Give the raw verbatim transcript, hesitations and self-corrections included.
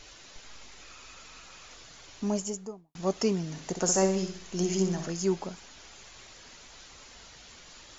Мы здесь дома. Вот именно. Ты позови Левиного Юга.